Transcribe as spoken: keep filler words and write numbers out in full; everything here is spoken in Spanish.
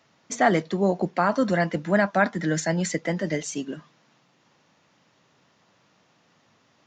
Esta le tuvo ocupado durante buena parte de los años setenta del siglo.